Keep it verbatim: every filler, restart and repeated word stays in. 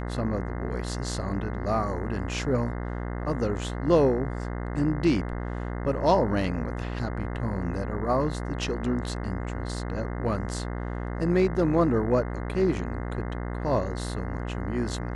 Some of the voices sounded loud and shrill, others low and deep, but all rang with a happy tone that aroused the children's interest at once, and made them wonder what occasion could cause so much amusement.